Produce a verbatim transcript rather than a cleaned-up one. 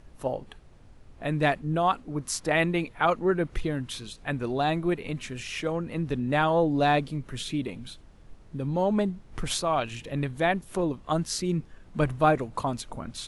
fault, and that notwithstanding outward appearances and the languid interest shown in the now lagging proceedings, the moment presaged an event full of unseen but vital consequence.